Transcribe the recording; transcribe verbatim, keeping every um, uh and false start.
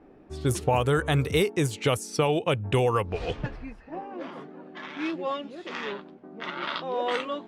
his father, and it is just so adorable. He wants you. Oh, look